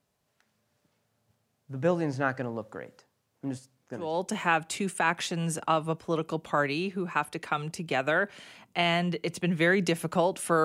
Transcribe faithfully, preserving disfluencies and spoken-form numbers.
the building's not going to look great. I'm just going to have two factions of a political party who have to come together, and it's been very difficult for